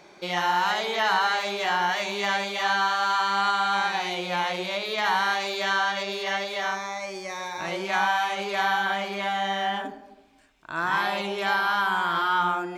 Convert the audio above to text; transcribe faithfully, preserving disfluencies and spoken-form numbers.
呀呀呀呀呀呀呀呀呀呀呀呀呀呀哎呀